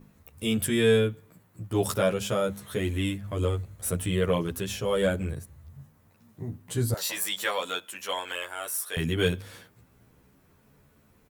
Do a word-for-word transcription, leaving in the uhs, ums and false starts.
این توی دخترها شاید خیلی، حالا مثلا توی یه رابطه شاید نه. چیزی که حالا تو جامعه هست خیلی به